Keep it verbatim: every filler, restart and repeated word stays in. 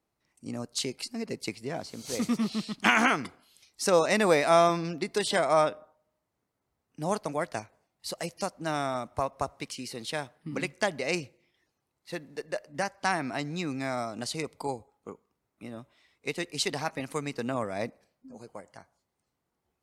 You know, chicks. Nakita chicks diya, siyempre. So, anyway, um, dito siya, uh, nawala tong kwarta. So, I thought na pa-peak season siya. Mm-hmm. Baliktad di ay. So, th th that time, I knew nga nasayop ko. You know, it, it should happen for me to know, right? Okay, kwarta.